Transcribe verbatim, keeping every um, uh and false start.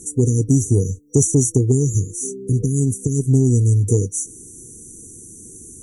would I be here? This was the warehouse, and buying five million in goods.